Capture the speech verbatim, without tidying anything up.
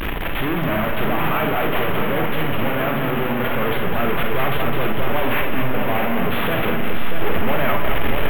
Two now to the highlights after both teams went out in the first. The Pirates crossed until the white in the bottom of the second. With one out.